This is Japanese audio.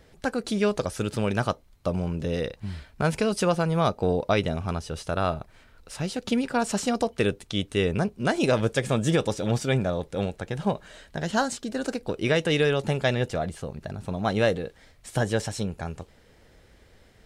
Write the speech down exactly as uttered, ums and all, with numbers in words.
全く起業とかするつもりなかったもんで、うん、なんですけど千葉さんにまあこうアイデアの話をしたら、最初君から写真を撮ってるって聞いてな何がぶっちゃけその事業として面白いんだろうって思ったけど、なんか話聞いてると結構意外といろいろ展開の余地はありそうみたいな、そのまあいわゆるスタジオ写真館とか